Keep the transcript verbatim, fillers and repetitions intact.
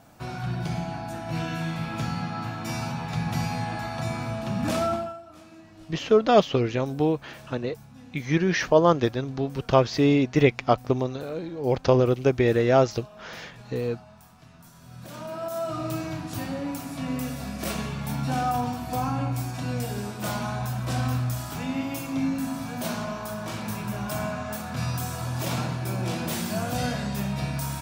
Bir soru daha soracağım. Bu hani yürüyüş falan dedin. Bu bu tavsiyeyi direkt aklımın e, ortalarında bir yere yazdım. Ee,